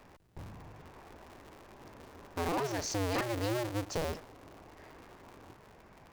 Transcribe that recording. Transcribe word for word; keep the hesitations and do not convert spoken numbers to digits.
роза семья любимых детей